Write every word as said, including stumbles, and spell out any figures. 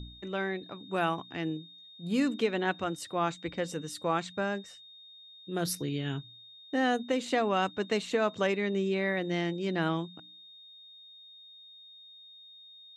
Learn uh, well, and you've given up on squash because of the squash bugs? Mostly, yeah. Uh, they show up, but they show up later in the year, and then, you know,